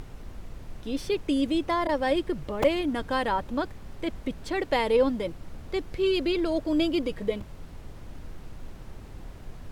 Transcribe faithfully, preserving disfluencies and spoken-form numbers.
किश टीवी धारावाहिक बड़े नकारात्मक ते पिच्छड़ पैरे होंदे न ते फ्ही बी लोक उ'नें गी दिखदे न।